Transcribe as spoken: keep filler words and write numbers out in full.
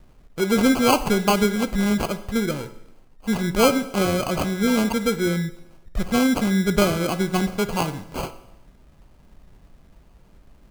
It was interrupted by the appearance of Pluto, whose important air as he re-entered the room proclaimed him the bearer of eventful tidings.